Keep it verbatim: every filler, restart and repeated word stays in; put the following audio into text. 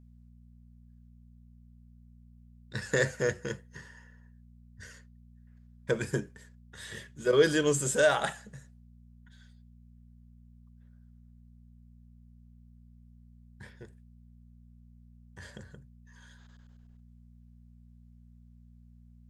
زود لي نص ساعة.